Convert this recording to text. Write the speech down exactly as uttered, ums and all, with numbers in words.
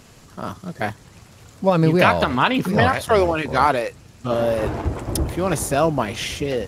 Oh, okay. Well, I mean, you we got all, the money for it. Max's probably the one who got it, but if you want to sell my shit,